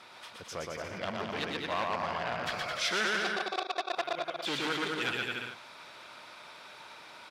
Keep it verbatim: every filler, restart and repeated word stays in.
It's like, like I'm going to be a problem I have. Sure.